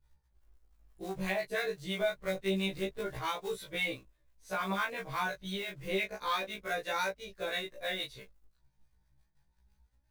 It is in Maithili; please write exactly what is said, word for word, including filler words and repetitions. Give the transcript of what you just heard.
उभयचर जीवक प्रतिनिधित्व ढाबुस बेङ, सामान्य भारतीय भेक आदि प्रजाति करैत अछि।